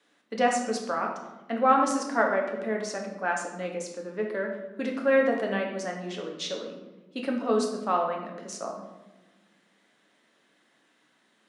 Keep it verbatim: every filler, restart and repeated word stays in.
The desk was brought, and while Missus Cartwright prepared a second glass of negus for the vicar, who declared that the night was unusually chilly, he composed the following epistle.